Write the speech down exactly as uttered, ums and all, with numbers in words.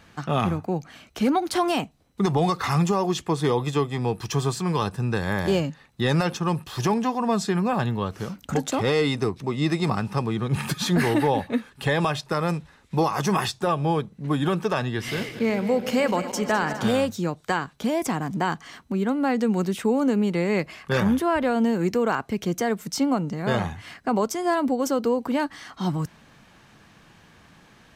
아. 이러고 개멍청해. 근데 뭔가 강조하고 싶어서 여기저기 뭐 붙여서 쓰는 것 같은데 예. 옛날처럼 부정적으로만 쓰이는 건 아닌 것 같아요. 그렇죠. 뭐 개 이득, 뭐 이득이 많다 뭐 이런 뜻인 거고 개 맛있다는 뭐 아주 맛있다 뭐, 뭐 이런 뜻 아니겠어요? 예, 뭐 개 멋지다, 개 귀엽다, 개 잘한다 뭐 이런 말들 모두 좋은 의미를 강조하려는 네. 의도로 앞에 개자를 붙인 건데요. 네. 그러니까 멋진 사람 보고서도 그냥 아 뭐